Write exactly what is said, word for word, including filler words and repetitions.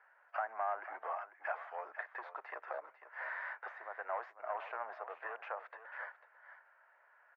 einmal über Erfolg diskutiert haben. Das Thema der neuesten Ausstellung ist aber Wirtschaft.